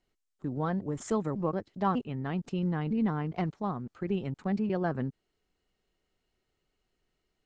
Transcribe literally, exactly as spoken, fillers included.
who won with Silver Bullet Die in nineteen ninety-nine and Plum Pretty in twenty eleven.